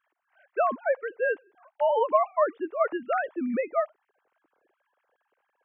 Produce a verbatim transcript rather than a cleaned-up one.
Now, I persist. All of our marches are designed to make our